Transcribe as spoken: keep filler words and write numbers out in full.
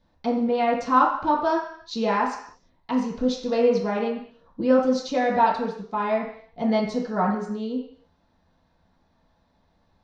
"And may I talk, papa?" she asked, as he pushed away his writing, wheeled his chair about towards the fire, and then took her on his knee.